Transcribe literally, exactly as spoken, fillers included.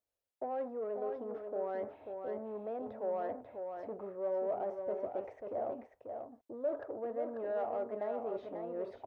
or you are looking for a new mentor to grow a specific skill. Look within your organization, your